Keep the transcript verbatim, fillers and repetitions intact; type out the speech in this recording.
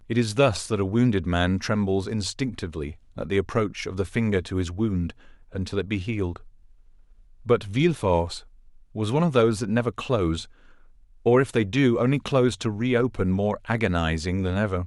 It is thus that a wounded man trembles instinctively at the approach of the finger to his wound until it be healed. But Villefort was one of those that never close, or if they do, only close to reopen more agonizing than ever.